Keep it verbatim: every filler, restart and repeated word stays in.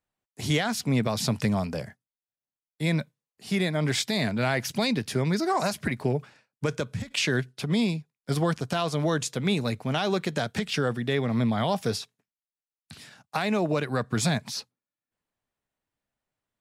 he asked me about something on there and he didn't understand. And I explained it to him. He's like, oh, that's pretty cool. But the picture to me is worth a thousand words to me. Like when I look at that picture every day when I'm in my office, I know what it represents.